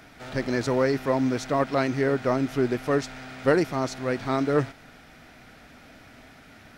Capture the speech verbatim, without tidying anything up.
Taking his away from the start line here, down through the first, very fast right-hander.